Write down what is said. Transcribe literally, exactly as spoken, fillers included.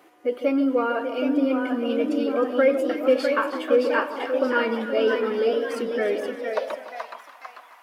The Keniwa Indian community operates a fish hatchery at Equinine Bay on Lake Superior.